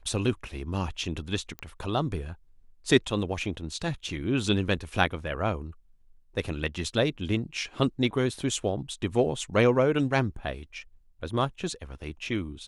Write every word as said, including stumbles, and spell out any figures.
absolutely march into the District of Columbia, sit on the Washington statues, and invent a flag of their own. They can legislate, lynch, hunt Negroes through swamps, divorce, railroad, and rampage, as much as ever they choose.